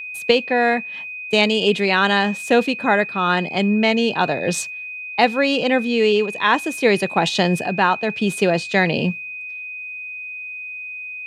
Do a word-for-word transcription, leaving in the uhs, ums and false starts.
Baker, Danny Adriana, Sophie Carter-Kahn, and many others. Every interviewee was asked a series of questions about their P C O S journey.